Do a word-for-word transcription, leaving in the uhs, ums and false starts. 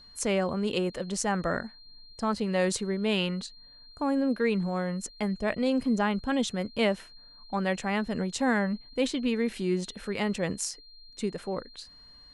sail on the eighth of December, taunting those who remained, calling them greenhorns, and threatening condign punishment if, on their triumphant return, they should be refused free entrance to the fort.